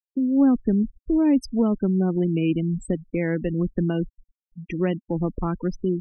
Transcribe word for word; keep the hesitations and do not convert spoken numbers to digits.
"Welcome, thrice welcome, lovely maiden," said Garabin with the most dreadful hypocrisy.